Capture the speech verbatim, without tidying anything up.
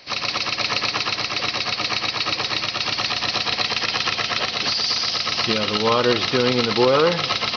See how the water is doing in the boiler?